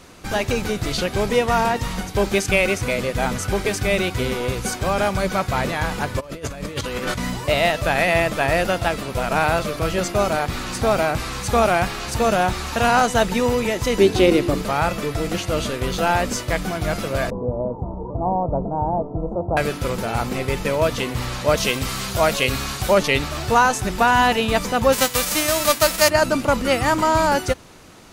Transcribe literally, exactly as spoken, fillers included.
Таких детишек убивать. Спуки, скэри, скелетон, спуки, скэри, кит. Скоро мой папаня от боли завяжет. Это, это, это так будоражит. Очень скоро, скоро, скоро, скоро разобью я тебе черепом партию. Будешь тоже визжать, как мой мертвый отец. Но догнать не составит труда. Мне ведь ты очень, очень, очень, очень классный парень. Я б с тобой затусил, но только рядом проблема.